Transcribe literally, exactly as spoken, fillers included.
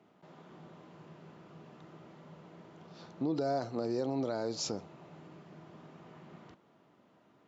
ну да наверное нравится